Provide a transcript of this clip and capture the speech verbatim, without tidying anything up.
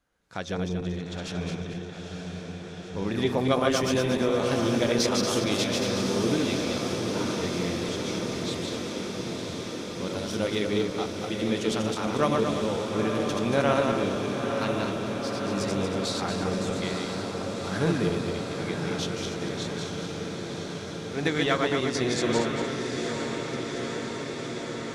가장자의 자신은 우리들이 공감할 수 있는 그 한 인간의 삶 속에 있는 모든 얘기가 뭐 단순하게 그 믿음의 조상 아브라함으로도 오히려 적나라한 그 한 인생의 삶 속에 많은 내용들이 그게 되게 실수되었어요. 그런데 그 야곱의 인생에서 뭐